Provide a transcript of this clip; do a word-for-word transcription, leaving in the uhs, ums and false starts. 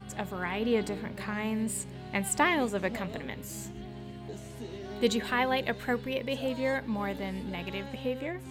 a variety of different kinds and styles of accompaniments. Did you highlight appropriate behavior more than negative behavior?